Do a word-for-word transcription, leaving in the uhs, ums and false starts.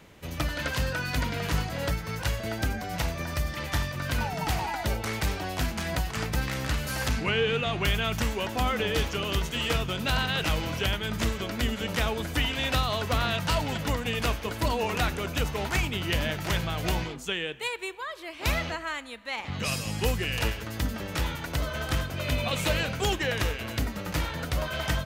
Well, I went out to a party just the other night. I was jamming to the music, I was feeling alright. I was burning up the floor like a disco maniac when my woman said, "Baby, why's your hair behind your back?" Got a boogie. I said boogie.